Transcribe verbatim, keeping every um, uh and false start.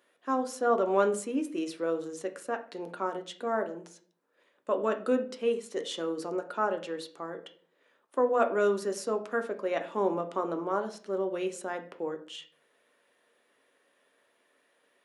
How seldom one sees these roses except in cottage gardens! But what good taste it shows on the cottager's part, for what rose is so perfectly at home upon the modest little wayside porch?